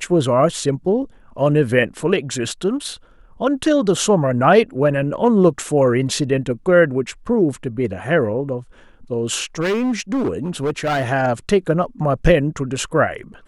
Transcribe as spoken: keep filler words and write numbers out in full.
Such was our simple, uneventful existence, until the summer night when an unlooked-for incident occurred which proved to be the herald of those strange doings which I have taken up my pen to describe.